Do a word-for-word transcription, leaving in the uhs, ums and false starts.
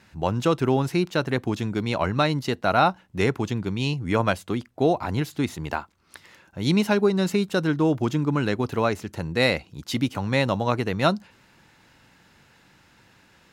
먼저 들어온 세입자들의 보증금이 얼마인지에 따라 내 보증금이 위험할 수도 있고 아닐 수도 있습니다. 이미 살고 있는 세입자들도 보증금을 내고 들어와 있을 텐데 이 집이 경매에 넘어가게 되면